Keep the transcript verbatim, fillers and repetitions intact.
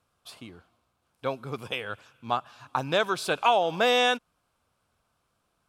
It's here. Don't go there. My, I never said, oh man,